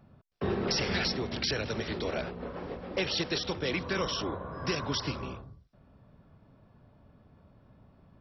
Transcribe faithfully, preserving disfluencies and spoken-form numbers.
Ξεχάστε ό,τι ξέρατε μέχρι τώρα. Έρχεται στο περίπτερό σου. De Agostini.